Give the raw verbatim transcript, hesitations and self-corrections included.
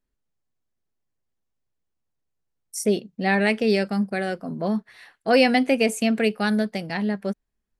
Sí, la verdad que yo concuerdo con vos. Obviamente que siempre y cuando tengas la posibilidad